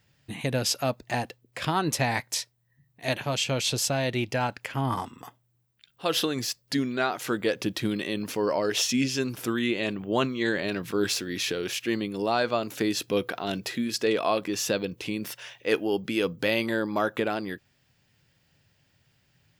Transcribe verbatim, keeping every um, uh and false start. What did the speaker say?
Hit us up at contact at hush hush society dot com. Hushlings, do not forget to tune in for our season three and one year anniversary show streaming live on Facebook on Tuesday, August seventeenth. It will be a banger. Mark it on your